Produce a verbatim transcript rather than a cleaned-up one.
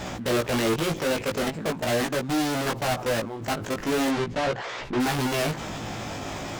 de lo que me dijiste, de que tienes que comprar el dominio para poder montar tu tienda y tal, me imaginé